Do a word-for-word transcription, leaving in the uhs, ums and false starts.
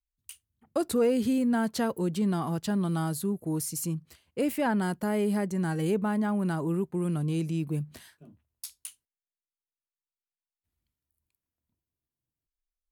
Otu ehi na-acha oji na ọcha nọ n'azụ ukwu osisi. Efi a na-ata ahịhịa dị n'ala ebe anyanwụ na urukpuru nọ n'eluigwe.